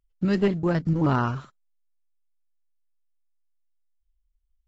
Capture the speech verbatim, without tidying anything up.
Modèle boîte noire.